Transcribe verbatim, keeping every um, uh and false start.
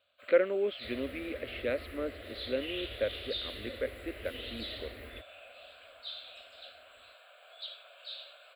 کرن اوس جنوبی ایشیاہس منٛز اسلٲمی طرزِ عملہِ پٮ۪ٹھ تہِ تنقید کوٚرمُت۔